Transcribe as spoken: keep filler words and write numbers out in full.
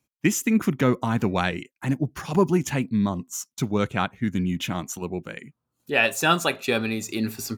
this thing could go either way, and it will probably take months to work out who the new chancellor will be. Yeah, it sounds like Germany's in for some